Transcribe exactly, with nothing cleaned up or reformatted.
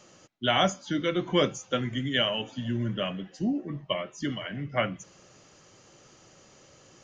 Lars zögerte kurz, dann ging er auf die junge Dame zu und bat sie um einen Tanz.